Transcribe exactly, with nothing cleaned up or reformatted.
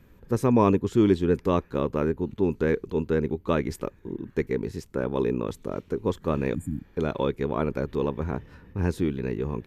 tätä samaa niin kuin syyllisyyden taakkaa tai kun tuntee, tuntee niin kuin kaikista tekemisistä ja valinnoista, että koskaan ei elä oikein, vaan aina täytyy olla vähän, vähän syyllinen johonkin.